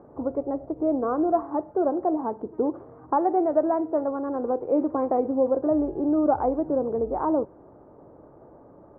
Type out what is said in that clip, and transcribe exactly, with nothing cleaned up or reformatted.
Wicket ನಷ್ಟಕ್ಕೆ ನಾನ್ನೂರ ಹತ್ತು ರನ್ ಕಲೆ ಹಾಕಿತ್ತು. ಅಲ್ಲದೆ ನೆದರ್ಲ್ಯಾಂಡ್ಸ್ ತಂಡವನ್ನು ನಲವತ್ತೇಳು ಪಾಯಿಂಟ್ ಐದು ಓವರ್ಗಳಲ್ಲಿ ಇನ್ನೂರ ಐವತ್ತು ರನ್ಗಳಿಗೆ ಆಲೌಟ್